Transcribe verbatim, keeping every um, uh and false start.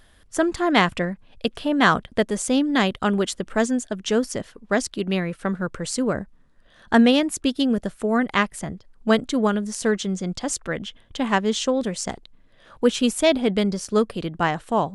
Some time after, it came out that the same night on which the presence of Joseph rescued Mary from her pursuer, a man speaking with a foreign accent went to one of the surgeons in Testbridge to have his shoulder set, which he said had been dislocated by a fall.